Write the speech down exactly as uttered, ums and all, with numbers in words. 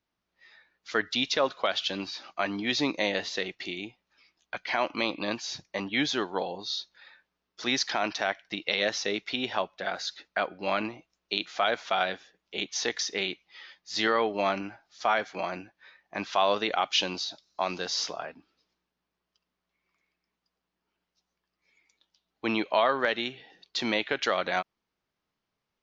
For detailed questions on using A S A P, account maintenance, and user roles, please contact the A S A P Help Desk at one eight five five, eight six eight, zero one five one and follow the options on this slide. When you are ready to make a drawdown,